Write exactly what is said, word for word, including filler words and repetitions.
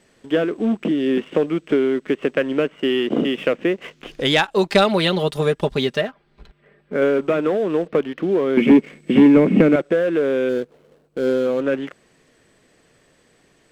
Gal ou qui sans doute euh, que cet animal s'est, s'est échappé. Et il n'y a aucun moyen de retrouver le propriétaire ? euh, Bah non, non, pas du tout. Euh, j'ai, j'ai lancé un appel euh, euh, en indiquant